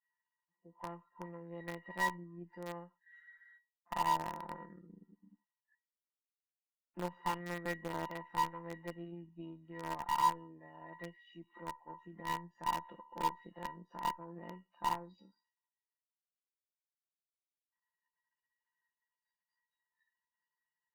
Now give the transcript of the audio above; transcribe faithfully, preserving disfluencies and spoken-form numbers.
se qualcuno viene tradito eh, lo fanno vedere, fanno vedere il video al reciproco fidanzato o fidanzata del caso.